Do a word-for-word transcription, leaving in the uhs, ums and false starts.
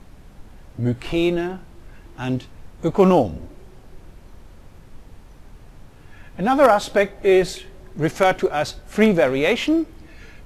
Mykene, and Ökonom. Another aspect is referred to as free variation.